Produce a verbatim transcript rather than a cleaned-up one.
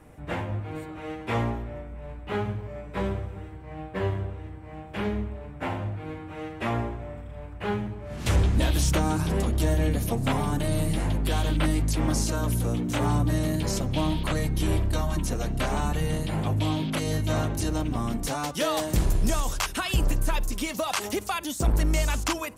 Never stop, I'll get it if I want it. Gotta make to myself a promise. I won't quit, keep going till I got it. I won't give up till I'm on top. Yo, yeah. No, I ain't the type to give up. If I do something, man, I do it